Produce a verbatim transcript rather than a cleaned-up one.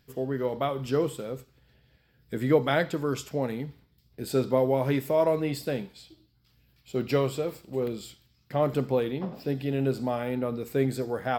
Before we go about Joseph, if you go back to verse twenty, it says, but while he thought on these things. So Joseph was contemplating, thinking in his mind on the things that were happening.